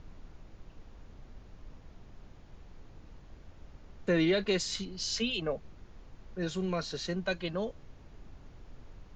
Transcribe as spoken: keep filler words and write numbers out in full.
Te diría que sí, sí y no. Es un más sesenta que no.